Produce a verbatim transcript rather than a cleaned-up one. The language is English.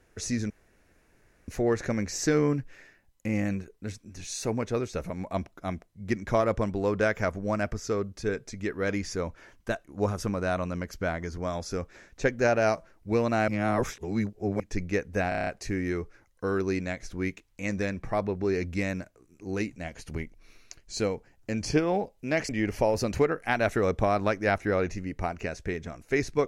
season four is coming soon, and there's there's so much other stuff. I'm I'm I'm getting caught up on Below Deck. Have one episode to to get ready, so that we'll have some of that on the mixed bag as well. So check that out. Will and I, we will wait to get that to you early next week, and then probably again late next week. So until next, you to follow us on Twitter at After Reality Pod, like the After Reality T V podcast page on Facebook.